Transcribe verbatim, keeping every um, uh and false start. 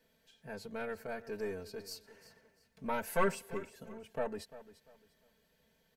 As a matter of fact, it is. It's my first piece. It was probably